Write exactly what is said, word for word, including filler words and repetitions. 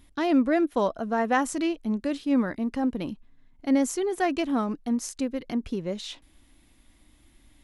I am brimful of vivacity and good humor in company, and as soon as I get home am stupid and peevish.